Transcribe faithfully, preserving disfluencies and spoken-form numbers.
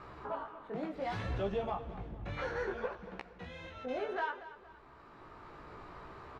什么意思呀？交接嘛。什么意思啊？